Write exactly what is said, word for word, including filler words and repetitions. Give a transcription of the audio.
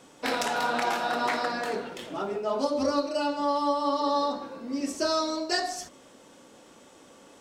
Mamy nowy program. Nie są